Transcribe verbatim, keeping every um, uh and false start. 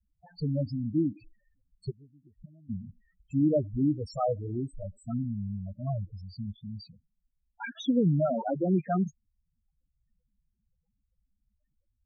to Mozambique to visit your family, do you like breathe a sigh of relief like finally and you're like, oh, because it's so much nicer? Actually, no. I don't become